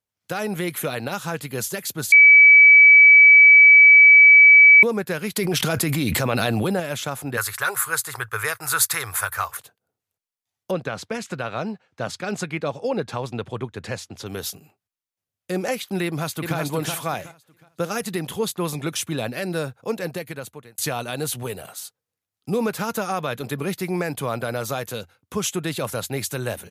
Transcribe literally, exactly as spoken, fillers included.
Dein Weg für ein nachhaltiges sechs bis Nur mit der richtigen Strategie kann man einen Winner erschaffen, der sich langfristig mit bewährten Systemen verkauft. Und das Beste daran, das Ganze geht auch ohne tausende Produkte testen zu müssen. Im echten Leben hast du keinen Wunsch frei. Bereite dem trostlosen Glücksspiel ein Ende und entdecke das Potenzial eines Winners. Nur mit harter Arbeit und dem richtigen Mentor an deiner Seite pushst du dich auf das nächste Level.